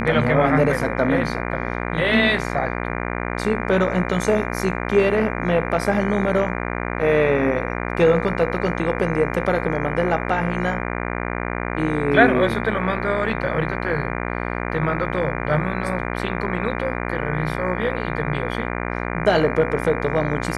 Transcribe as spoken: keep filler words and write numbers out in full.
de lo que vas a vender exactamente. Exactamente. Exacto. Sí, pero entonces si quieres me pasas el número, eh, quedo en contacto contigo pendiente para que me mandes la página y... Claro, eso te lo mando ahorita, ahorita te, te mando todo. Dame unos cinco minutos que reviso bien y te envío, ¿sí? Dale, pues perfecto, Juan, muchísimas